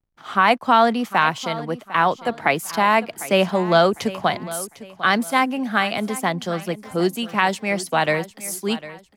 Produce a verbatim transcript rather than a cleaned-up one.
High quality fashion high quality without fashion, the price tag. The price Say hello tag. to Say Quince. Hello to Quince. I'm snagging high-end essentials like cozy cashmere sweaters, sleek